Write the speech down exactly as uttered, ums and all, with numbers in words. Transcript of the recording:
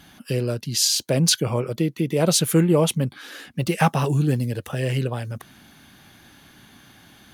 eller de spanske hold, og det, det, det er der selvfølgelig også, men, men det er bare udlændinge, der præger hele vejen med.